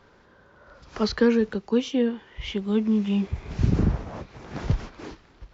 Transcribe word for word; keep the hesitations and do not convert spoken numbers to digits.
подскажи какой сегодня день